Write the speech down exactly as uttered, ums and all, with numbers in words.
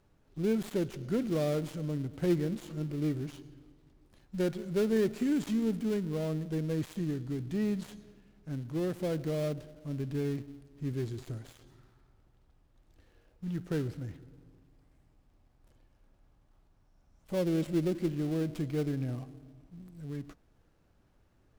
live such good lives among the pagans, unbelievers, that though they accuse you of doing wrong, they may see your good deeds and glorify God on the day he visits us. Will you pray with me? Father, as we look at your word together now, we